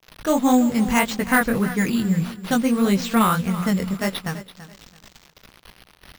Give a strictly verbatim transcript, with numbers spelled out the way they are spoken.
Go home and patch the carpet with your Eton, something really strong, and send it to fetch them.